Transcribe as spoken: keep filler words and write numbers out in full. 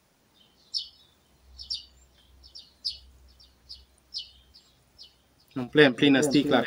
În plen, plină sticla.